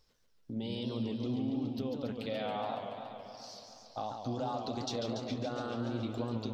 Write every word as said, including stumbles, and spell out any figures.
meno del dovuto, perché ha, ha appurato che c'erano più danni di quanto